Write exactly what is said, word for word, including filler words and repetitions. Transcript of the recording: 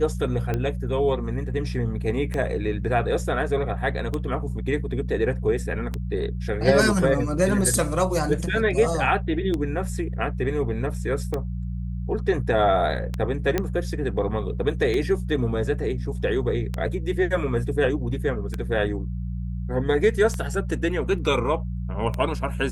يا اسطى اللي خلاك تدور من ان انت تمشي من ميكانيكا للبتاع ده؟ يا اسطى انا عايز اقول لك على حاجه، انا كنت معاكم في ميكانيكا كنت جبت تقديرات كويسه، يعني انا كنت ايوه شغال ايوه، ما انا وفاهم ما ده اللي الدنيا ماشيه. مستغربه يعني انت بس انا كنت جيت اه. قعدت بيني وبين نفسي، قعدت بيني وبين نفسي يا اسطى، قلت انت، طب انت ليه ما فكرتش سكه البرمجه؟ طب انت ايه شفت مميزاتها ايه؟ شفت عيوبها ايه؟ اكيد دي فيها مميزات وفيها عيوب، ودي فيها مميزات وفيها عيوب. لما جيت يا اسطى حسبت الدنيا وجيت جربت، هو الحوار مش حوار